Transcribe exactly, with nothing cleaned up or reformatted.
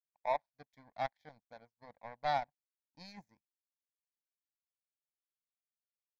of the two actions, that is good or bad. Easy.